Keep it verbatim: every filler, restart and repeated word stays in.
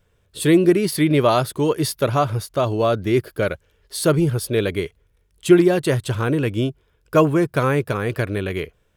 سرنگیری سرینیواس کو اس طرح ہنستا ہوا دیکھ کر سبھی ہنسنے لگے ، چڑیا چہچہانے لگیں ، کوے کائیں کائیں کرنے لگے ۔